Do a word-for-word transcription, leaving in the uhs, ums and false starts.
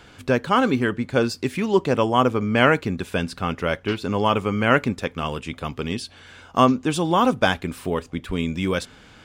dichotomy here, because if you look at a lot of American defense contractors and a lot of American technology companies, um, there's a lot of back and forth between the U S